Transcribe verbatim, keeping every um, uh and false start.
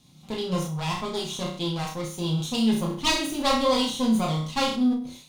was rapidly shifting as we're seeing changes in privacy regulations that are tightened,